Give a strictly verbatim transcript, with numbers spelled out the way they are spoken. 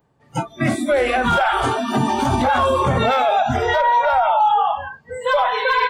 This way and that. Cast from her.